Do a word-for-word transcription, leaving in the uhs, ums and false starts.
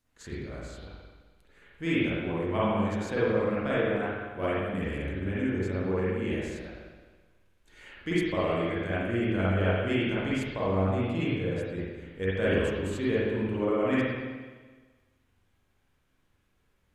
Ksitassa. Riita kuoli vammoihinsa seuraavana päivänä vain neljänkymmenenyhdeksän vuoden iässä. Pispala liitetään Viitaan ja Viita Pispalaan niin kiinteästi, että joskus side tuntuu olevan